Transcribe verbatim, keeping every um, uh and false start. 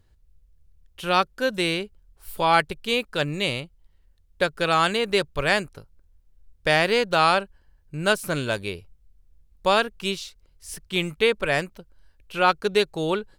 truck दे फाटकें कन्नै टकराने दे परैंत्त पैह्‌रेदार नस्सन लगे, पर किश सकिंटें परैंत्त ट्रक दे कोल